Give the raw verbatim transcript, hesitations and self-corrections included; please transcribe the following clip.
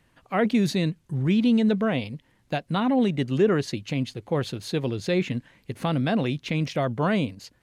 argues in Reading in the Brain that not only did literacy change the course of civilization, it fundamentally changed our brains.